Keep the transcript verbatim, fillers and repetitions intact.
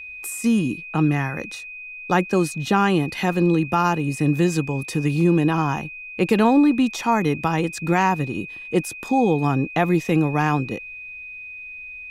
see a marriage. Like those giant heavenly bodies invisible to the human eye, it can only be charted by its gravity, its pull on everything around it.